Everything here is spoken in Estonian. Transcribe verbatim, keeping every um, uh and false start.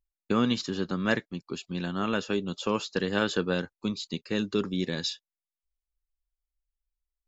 Joonistused on märkmik, mille on alles hoidnud Soosteri hea sõber, kunstnik Heldur Vires.